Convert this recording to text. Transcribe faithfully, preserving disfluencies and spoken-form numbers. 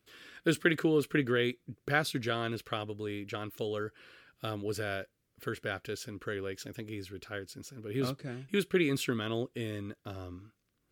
it was pretty cool. It was pretty great. Pastor John is probably, John Fuller, um, was at First Baptist in Prairie Lakes. I think he's retired since then, but he was, okay. he was pretty instrumental in, um,